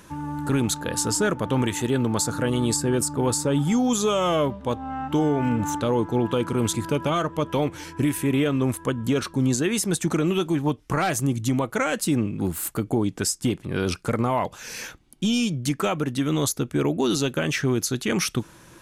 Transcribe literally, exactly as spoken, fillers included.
Крымская ССР, потом референдум о сохранении Советского Союза, потом второй Курултай крымских татар, потом референдум в поддержку независимости Украины. Ну, такой вот праздник демократии в какой-то степени, даже карнавал. И декабрь девяносто первого года заканчивается тем, что